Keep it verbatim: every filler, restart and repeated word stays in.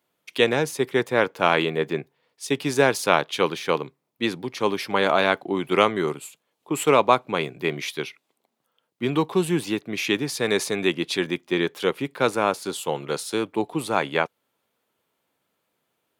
Genel sekreter tayin edin. Sekizer saat çalışalım. Biz bu çalışmaya ayak uyduramıyoruz. Kusura bakmayın demiştir. bin dokuz yüz yetmiş yedi senesinde geçirdikleri trafik kazası sonrası dokuz ay yattı.